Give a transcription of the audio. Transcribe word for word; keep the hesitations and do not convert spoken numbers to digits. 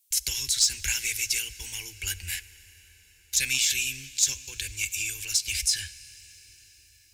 Z toho, co jsem právě viděl, pomalu bledne. Přemýšlím, co ode mě Io vlastně chce.